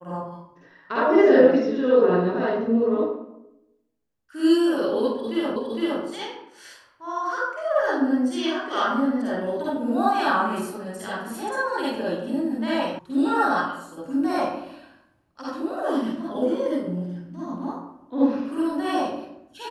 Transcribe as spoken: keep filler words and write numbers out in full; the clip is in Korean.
앞에서 이렇게 집중적으로 안 나가? 아니 등으로? 그 어 어디 어 어디였지? 아 학교였는지 학교 아니었는지 아니면 어떤 공원에 안에 있었는지 아무튼 세자만의 개가 있긴 했는데 동물원 아니었어. 근데 아 동물원이었나? 어린이들 공원이었나 아마? 어. 그런데